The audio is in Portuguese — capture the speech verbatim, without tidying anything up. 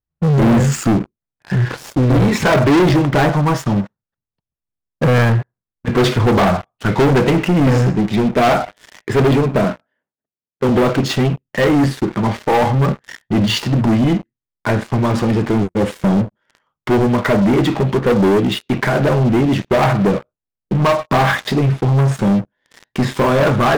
Uhum. Isso. E saber juntar a informação. É. Depois que roubar. Sacou? Ainda tem que isso. É. Tem que juntar e saber juntar. Então, blockchain é isso. É uma forma de distribuir as informações da transação por uma cadeia de computadores e cada um deles guarda uma parte da informação que só é válida